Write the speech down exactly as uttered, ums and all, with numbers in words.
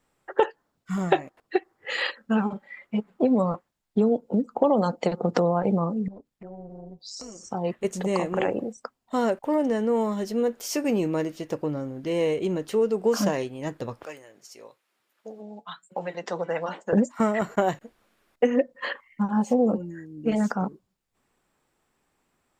はい。なるほど。え、今、よんコロナってことは今、よ4うん。歳えっとね、とかくもう、らいですか？はい、コロナの始まってすぐに生まれてた子なので、今ちょうどはい。ごさいになったばっかりなんですよ。おー、あ、おめでとうございます。はい。ああ、そうなん。そうなんでえ、なんか、す。